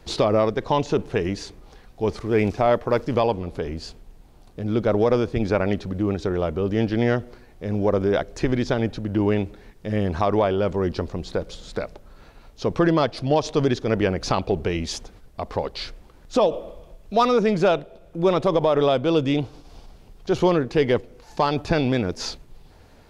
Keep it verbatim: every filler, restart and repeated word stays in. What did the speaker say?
start out at the concept phase, go through the entire product development phase, and look at what are the things that I need to be doing as a reliability engineer, and what are the activities I need to be doing, and how do I leverage them from step to step. So pretty much most of it is going to be an example-based approach. So one of the things that we're going to talk about reliability, just wanted to take a fun ten minutes